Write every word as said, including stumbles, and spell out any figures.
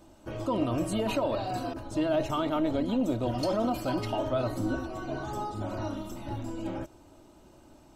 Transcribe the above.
更能接受哎。接下来尝一尝这个鹰嘴豆磨成的粉炒出来的糊。